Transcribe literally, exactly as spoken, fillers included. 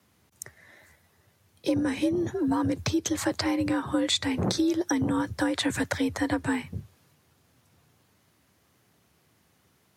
Immerhin war mit Titelverteidiger Holstein Kiel ein norddeutscher Vertreter dabei.